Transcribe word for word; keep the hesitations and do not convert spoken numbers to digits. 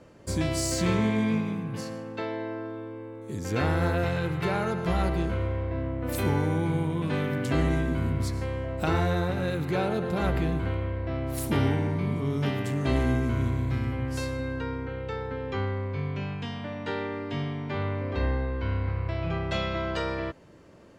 It seems is I've got a pocket full of dreams. I've got a pocket full of dreams.